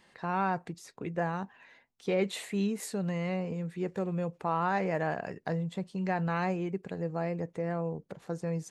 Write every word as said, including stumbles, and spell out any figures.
cap, de se cuidar, que é difícil, né? Eu via pelo meu pai, era, a gente tinha que enganar ele para levar ele até para fazer um